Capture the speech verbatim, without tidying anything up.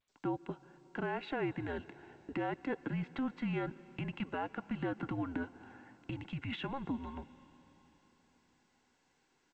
Laptop crash ആയതിനാൽ data restore ചെയ്യാൻ എനിക്ക് ബാക്കപ്പ് ഇല്ലാത്തതുകൊണ്ട് എനിക്ക് വിഷമം തോന്നുന്നു.